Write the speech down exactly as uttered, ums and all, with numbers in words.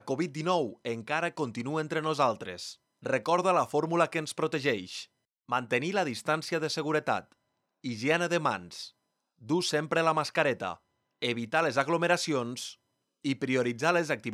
covid dinou encara continua entre nosaltres. Recorda la fórmula que ens protegeix. Mantenir la distància de seguretat. Higiene de mans. Dur sempre la mascareta. Evitar les aglomeracions i prioritzar les activitats